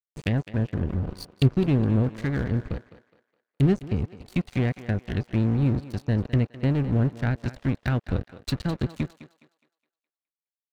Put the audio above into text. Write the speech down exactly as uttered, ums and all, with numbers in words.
advanced measurement modes, including remote trigger input. In this case, the Q three X sensor is being used to send an extended one-shot discrete output to tell the Q